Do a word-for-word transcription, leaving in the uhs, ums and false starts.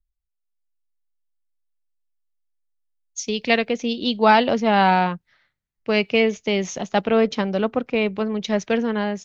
Sí, claro que sí. Igual, o sea, puede que estés hasta aprovechándolo porque pues muchas personas